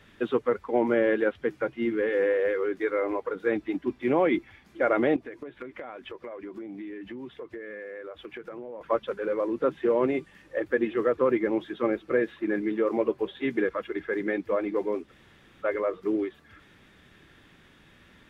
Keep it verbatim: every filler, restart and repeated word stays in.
Adesso per come le aspettative voglio dire, erano presenti in tutti noi, chiaramente questo è il calcio, Claudio, quindi è giusto che la società nuova faccia delle valutazioni, e per i giocatori che non si sono espressi nel miglior modo possibile, faccio riferimento a Nico Gonzalez, Douglas Luiz,